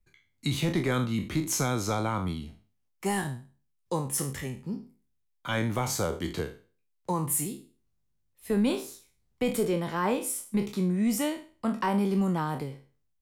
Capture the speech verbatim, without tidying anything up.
Ich hätte gern die Pizza Salami. Gern. Und zum Trinken? Ein Wasser, bitte. Und Sie? Für mich bitte den Reis mit Gemüse und eine Limonade.